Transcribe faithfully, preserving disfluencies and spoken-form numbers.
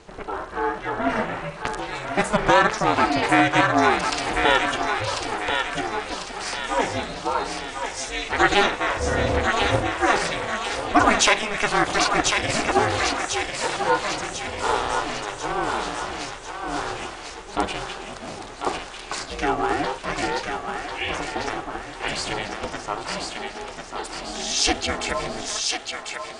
What are we checking because we're officially checking because we're officially checking? Still away? Still away? Shit, you're tripping. Shit, you're tripping.